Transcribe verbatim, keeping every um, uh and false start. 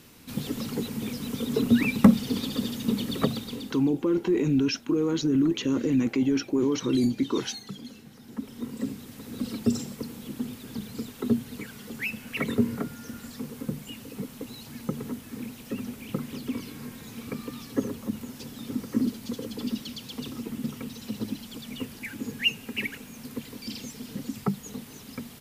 Tomó parte en dos pruebas de lucha en aquellos Juegos Olímpicos.